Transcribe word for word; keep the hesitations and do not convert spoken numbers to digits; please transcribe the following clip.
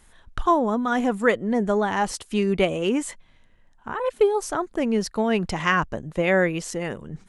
poem I have written in the last few days. I feel something is going to happen very soon.